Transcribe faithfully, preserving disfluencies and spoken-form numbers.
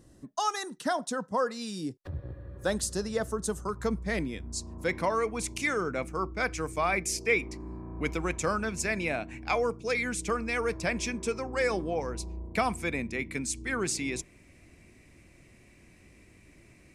on Encounter Party. Thanks to the efforts of her companions, Vikara was cured of her petrified state. With the return of Xenia, our players turn their attention to the Rail Wars, confident a conspiracy is